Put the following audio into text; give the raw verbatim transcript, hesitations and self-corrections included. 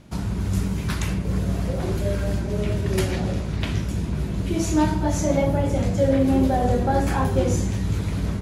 Christmas was celebrated to remember the birth of Jesus.